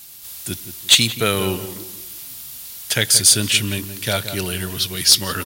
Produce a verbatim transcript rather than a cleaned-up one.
the cheapo Texas Instrument calculator was way smarter